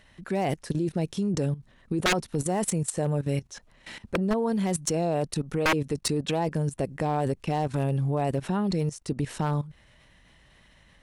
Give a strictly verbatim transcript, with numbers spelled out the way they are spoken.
regret to leave my kingdom without possessing some of it, but no one has dared to brave the two dragons that guard the cavern where the fountain is to be found.